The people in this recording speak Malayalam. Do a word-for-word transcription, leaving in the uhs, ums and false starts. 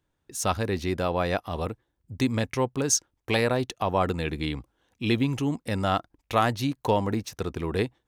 സഹരചയിതാവായ our the Metroplus playwright award നേടുകയും ലിവിംഗ് റൂം എന്ന ട്രാജിക്കോമെഡി ചിത്രത്തിലൂടെ